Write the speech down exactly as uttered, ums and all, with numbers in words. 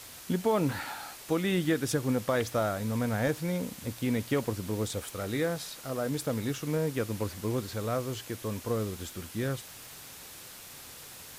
Λοιπόν, πολλοί ηγέτες έχουν πάει στα Ηνωμένα Έθνη, εκεί είναι και ο Πρωθυπουργός της Αυστραλίας, αλλά εμείς θα μιλήσουμε για τον Πρωθυπουργό της Ελλάδος και τον Πρόεδρο της Τουρκίας,